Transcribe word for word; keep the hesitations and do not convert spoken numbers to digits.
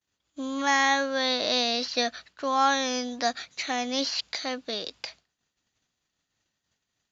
Mary is drawing the Chinese carpet.